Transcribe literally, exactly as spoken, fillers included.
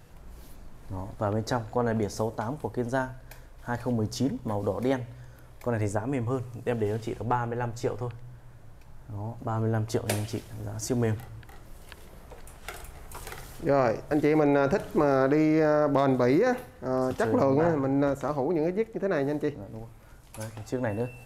Đó, vào bên trong con này biển sáu tám của Kiên Giang hai không một chín, màu đỏ đen. Con này thì giá mềm hơn, em để cho chị là ba mươi lăm triệu thôi. Đó, ba mươi lăm triệu nha anh chị, giá siêu mềm. Rồi, anh chị mình thích mà đi bền bỉ á, uh, chất lượng á, mình sở hữu những cái chiếc như thế này nha anh chị. Dạ, đúng rồi. Đấy, chiếc này nữa.